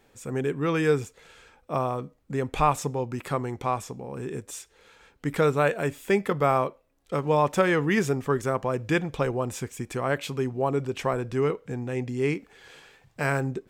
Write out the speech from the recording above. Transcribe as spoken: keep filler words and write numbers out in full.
I mean, it really is uh, the impossible becoming possible. It's because I, I think about, uh, well, I'll tell you a reason. For example, I didn't play one sixty-two. I actually wanted to try to do it in ninety-eight. And